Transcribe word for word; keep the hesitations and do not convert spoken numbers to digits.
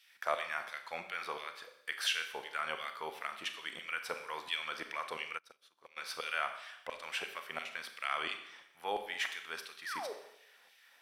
Kaliňáka kompenzovať ex-šéfovi daňovákov Františkovi Imrecemu rozdiel medzi platom Imrece v súkromnej sfére a platom šéfa finančnej správy vo výške dvesto tisíc